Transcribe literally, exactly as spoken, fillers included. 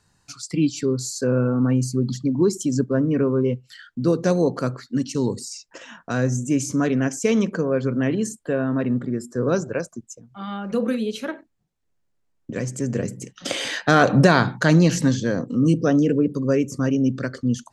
встречу с моей сегодняшней гостьей запланировали до того, как началось. Здесь Марина Овсянникова, журналист. Марина, приветствую вас. Здравствуйте. Добрый вечер. Здрасте, здрасте. А, да, конечно же, мы планировали поговорить с Мариной про книжку,